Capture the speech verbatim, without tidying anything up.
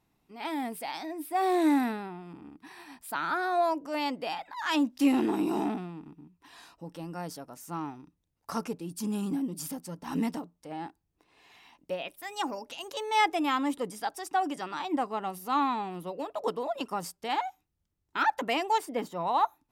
ねえ先生、さんおくえん出ないっていうのよ。保険会社がさ、かけていちねん以内の自殺はダメだって。別に保険金目当てにあの人自殺したわけじゃないんだからさ、そこんとこどうにかして。あんた弁護士でしょ。